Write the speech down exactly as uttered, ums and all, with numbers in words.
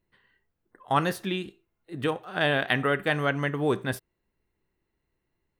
honestly जो Android का environment वो इतना